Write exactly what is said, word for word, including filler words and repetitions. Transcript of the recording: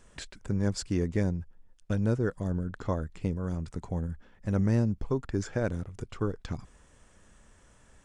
the Nevsky again. Another armored car came around the corner, and a man poked his head out of the turret top.